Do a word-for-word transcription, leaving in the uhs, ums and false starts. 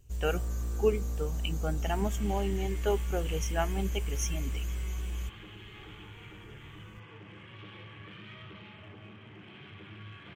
En el sector culto encontramos un movimiento progresivamente creciente.